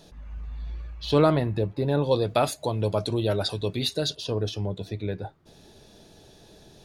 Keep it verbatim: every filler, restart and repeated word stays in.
Solamente obtiene algo de paz cuando patrulla las autopistas sobre su motocicleta.